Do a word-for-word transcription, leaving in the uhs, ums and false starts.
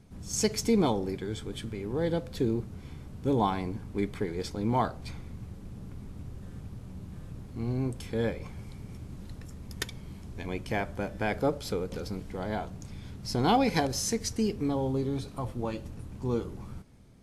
sixty milliliters, which would be right up to the line we previously marked. Okay. Then we cap that back up so it doesn't dry out. So now we have sixty milliliters of white glue.